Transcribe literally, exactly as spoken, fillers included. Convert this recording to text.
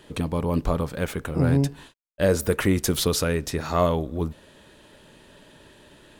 talking about one part of Africa, mm-hmm. right? As the creative society, how would